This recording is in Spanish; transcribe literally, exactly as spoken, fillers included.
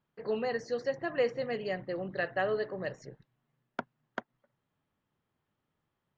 El comercio se establece mediante un tratado de comercio.